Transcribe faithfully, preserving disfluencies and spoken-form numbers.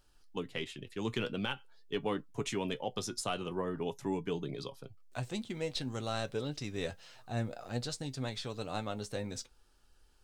location. If you're looking at the map, it won't put you on the opposite side of the road or through a building as often. I think you mentioned reliability there. Um, I just need to make sure that I'm understanding this